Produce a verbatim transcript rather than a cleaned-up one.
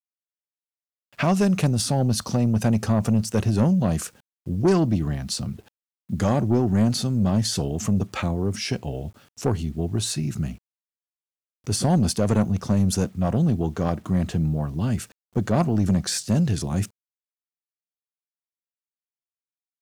How then can the psalmist claim with any confidence that his own life will be ransomed? God will ransom my soul from the power of Sheol, for he will receive me. The psalmist evidently claims that not only will God grant him more life, but God will even extend his life